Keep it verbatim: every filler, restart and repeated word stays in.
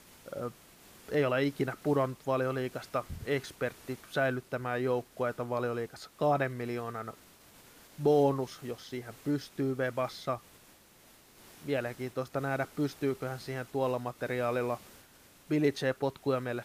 ei ole ikinä pudonnut Valioliigasta, ekspertti säilyttämään joukkueita Valioliigassa kahden miljoonan bonus, jos siihen pystyy Webassa. Mielenkiintoista nähdä, pystyyköhän siihen tuolla materiaalilla. Billy J potkuja meille